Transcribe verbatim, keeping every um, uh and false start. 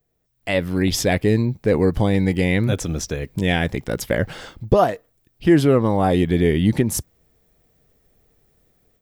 every second that we're playing the game. That's a mistake. Yeah, I think that's fair. But here's what I'm going to allow you to do. You can